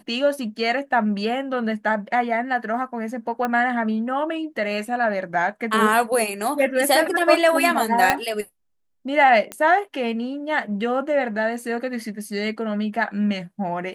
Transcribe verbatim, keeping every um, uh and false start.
Digo, si quieres también, donde estás allá en la troja con ese poco de manas, a mí no me interesa la verdad que tú, Ah, bueno. que tú ¿Y sabes estás que también le voy a mandar? acostumbrada. Le voy- Mira, ¿sabes qué, niña? Yo de verdad deseo que tu situación económica mejore.